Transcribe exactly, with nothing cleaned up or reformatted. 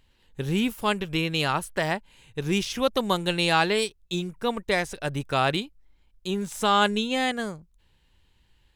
Refund देने आस्तै रिश्वत मंग्गने आह्‌ले इन्कम टैक्स अधिकारी इन्सान नेईं हैन।